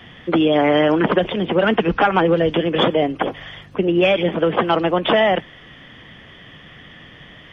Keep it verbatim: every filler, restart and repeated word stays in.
Quindi è una situazione sicuramente più calma di quella dei giorni precedenti. Quindi ieri è stato questo enorme concerto,